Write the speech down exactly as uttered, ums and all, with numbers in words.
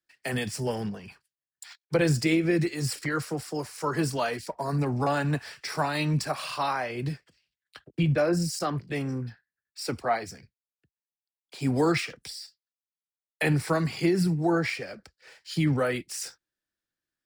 and it's lonely. But as David is fearful for, for his life, on the run, trying to hide, he does something surprising. He worships. And from his worship, he writes